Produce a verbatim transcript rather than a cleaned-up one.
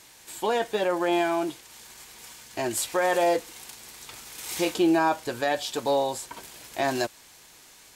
flip it around and spread it, picking up the vegetables and the